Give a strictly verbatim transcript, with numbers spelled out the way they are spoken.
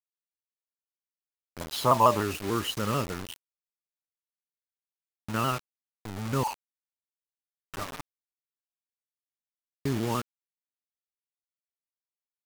and some others worse than others. Not no. You want